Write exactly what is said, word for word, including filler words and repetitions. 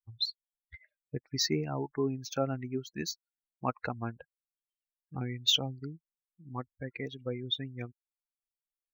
comes. Let me see how to install and use this mud command. Now install the mud package by using yum